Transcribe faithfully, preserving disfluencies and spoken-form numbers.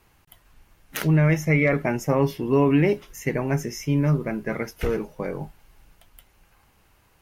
Una vez haya alcanzado su doble, será un asesino durante el resto del juego.